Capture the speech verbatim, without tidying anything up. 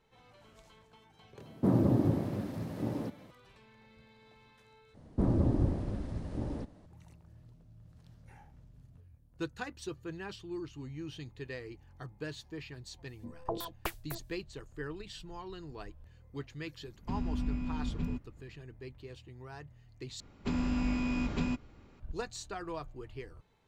The types of finesse lures we're using today are best fish on spinning rods. These baits are fairly small and light, which makes it almost impossible to fish on a bait casting rod. They... Let's start off with hair.